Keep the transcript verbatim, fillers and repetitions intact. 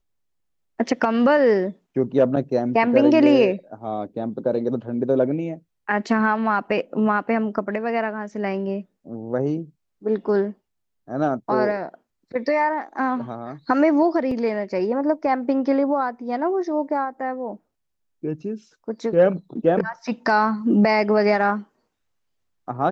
अच्छा, कंबल। क्योंकि अपना कैंप कैंपिंग के करेंगे। लिए। हाँ, कैंप करेंगे तो ठंडी तो लगनी है। अच्छा हाँ, वहाँ पे वहाँ पे हम कपड़े वगैरह कहाँ से लाएंगे। वही। बिल्कुल। है ना तो। और फिर तो यार अ, हाँ। हमें वो खरीद लेना चाहिए, मतलब कैंपिंग के लिए वो आती है ना कुछ, वो क्या आता है वो, क्या चीज? कुछ कैंप कैंप। प्लास्टिक का बैग वगैरह। हाँ,